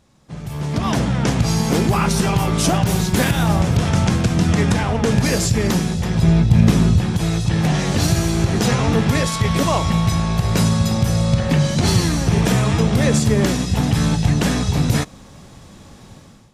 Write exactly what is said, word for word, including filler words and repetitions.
Wash your troubles down. Get down to whiskey. Get down to whiskey. Come on. Get down to whiskey.